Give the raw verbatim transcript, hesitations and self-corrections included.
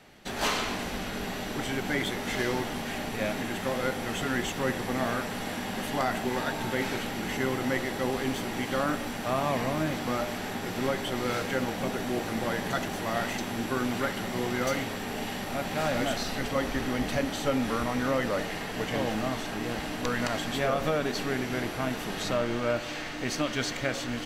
which is a basic shield. Yeah. You just got to, no sooner you strike up an arc, the flash will activate the, the shield and make it go instantly dark. Oh, right. But if the likes of the general public walking by catch a flash, you can burn the reticle of the eye. Okay, and it's just like give you intense sunburn on your eyelid, which is oh, nasty, yeah. very nasty stuff. Yeah, I've heard it's really, really painful. So uh, it's not just a question of